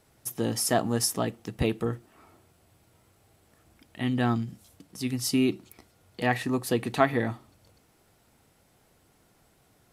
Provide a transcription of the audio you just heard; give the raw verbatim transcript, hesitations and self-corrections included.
the set list like the paper. And um, as you can see, it actually looks like Guitar Hero.